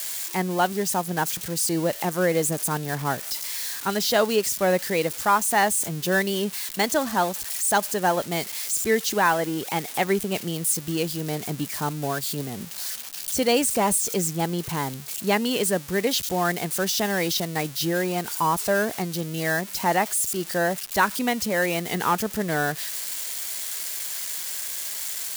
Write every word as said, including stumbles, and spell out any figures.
and love yourself enough to pursue whatever it is that's on your heart. On the show, we explore the creative process and journey, mental health, self-development, spirituality, and everything it means to be a human and become more human. Today's guest is Yemi Penn. Yemi is a British-born and first-generation Nigerian author, engineer, TEDx speaker, documentarian, and entrepreneur.